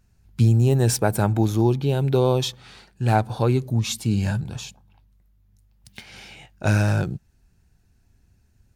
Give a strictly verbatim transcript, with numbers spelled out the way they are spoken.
بینی نسبتاً بزرگی هم داشت، لبهای گوشتی هم داشت.